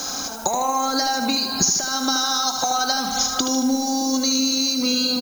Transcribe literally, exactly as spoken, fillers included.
قال بئس ما خلفتموني من